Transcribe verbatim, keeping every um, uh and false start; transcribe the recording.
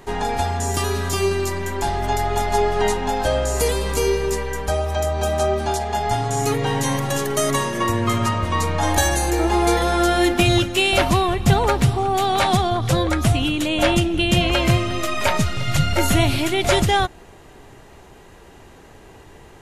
जुदा